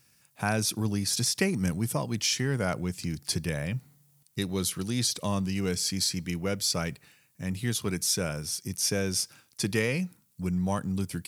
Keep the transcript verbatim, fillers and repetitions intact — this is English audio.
has released a statement. We thought we'd share that with you today. It was released on the U S C C B website, and here's what it says. It says, "Today, when Martin Luther